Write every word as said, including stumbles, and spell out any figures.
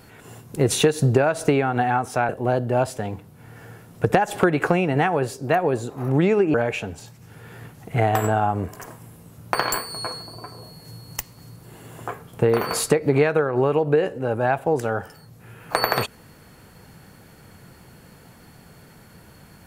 It's just dusty on the outside, lead dusting. But that's pretty clean, and that was that was really directions. And um, they stick together a little bit. The baffles are